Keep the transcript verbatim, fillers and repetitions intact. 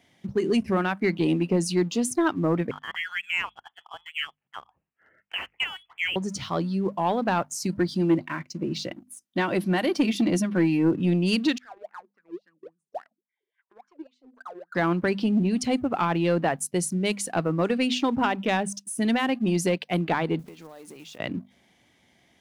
completely thrown off your game because you're just not motivated to tell you all about superhuman activations. Now, if meditation isn't for you, you need to try groundbreaking new type of audio that's this mix of a motivational podcast, cinematic music, and guided visualization.